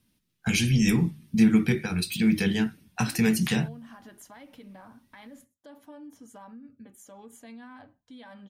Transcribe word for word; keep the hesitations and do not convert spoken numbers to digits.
Un jeu vidéo, développé par le studio italien Artematica. Hatte zwei Kinder, eines davon zusammen mit Soul-Sänger D'Angelo.